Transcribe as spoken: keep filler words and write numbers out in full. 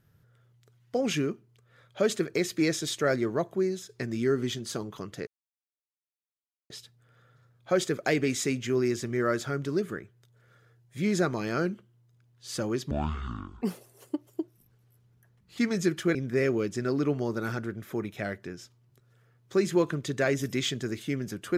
Bonjour, host of S B S Australia Rockwiz and the Eurovision Song Contest. Host of A B C Julia Zamiro's Home Delivery. Views are my own, so is my hair. Humans have tweeted in their words in a little more than one hundred forty characters. Please welcome today's addition to the Humans of Twitter